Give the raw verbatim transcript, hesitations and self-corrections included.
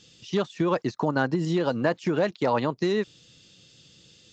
Sur est-ce qu'on a un désir naturel qui est orienté